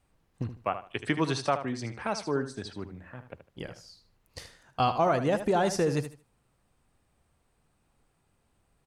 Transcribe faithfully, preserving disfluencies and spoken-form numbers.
But if people just stop reusing passwords, this wouldn't happen. Yes. Uh, all right. The F B I says if